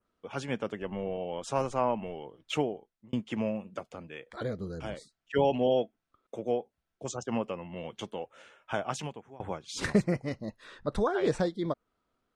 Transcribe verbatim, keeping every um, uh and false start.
始めた時はもう、澤田さんはもう超人気者だったんで。ありがとうございます。はい、今日もここ来させてもらったのも、ちょっと、はい、足元ふわふわしてます。まあ、とはいえ最近、まあ、